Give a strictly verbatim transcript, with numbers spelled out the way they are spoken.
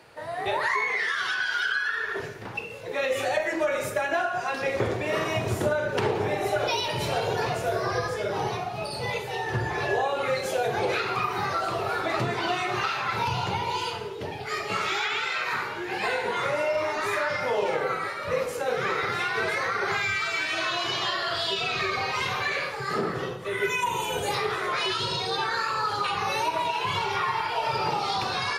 Okay, so everybody stand up and make a big circle. Big circle, big circle, big circle, big circle. One big circle. Quick, quick, quick. Make a big circle. Big circle. Big circle. Take a big circle.